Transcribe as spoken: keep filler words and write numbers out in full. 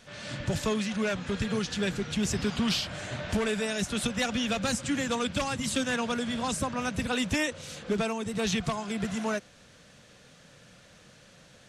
pour Fawzi Doulam, côté gauche, qui va effectuer cette touche pour les Verts. Et ce derby va basculer dans le temps additionnel. On va le vivre ensemble en intégralité. Le ballon est dégagé par Henri Bédimola.